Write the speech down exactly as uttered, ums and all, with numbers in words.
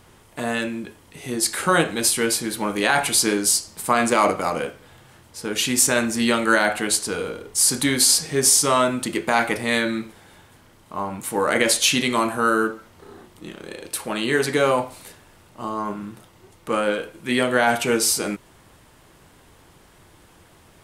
and his current mistress, who's one of the actresses, finds out about it. So she sends a younger actress to seduce his son to get back at him um, for, I guess, cheating on her you know, twenty years ago. Um, but the younger actress and